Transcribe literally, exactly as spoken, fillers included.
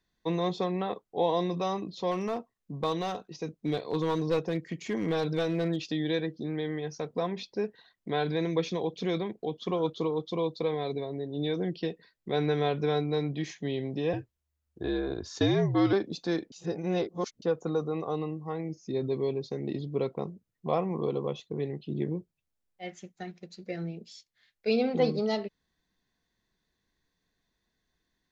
Ondan sonra o anıdan sonra bana işte me- o zaman da zaten küçüğüm, merdivenden işte yürüyerek inmem yasaklanmıştı. Merdivenin başına oturuyordum. Otura otura otura otura merdivenden iniyordum ki ben de merdivenden düşmeyeyim diye. Ee, senin böyle işte seninle hoş ki hatırladığın anın hangisi ya da böyle sende iz bırakan var mı böyle başka benimki gibi? Gerçekten kötü bir anıymış. Benim de Hı. yine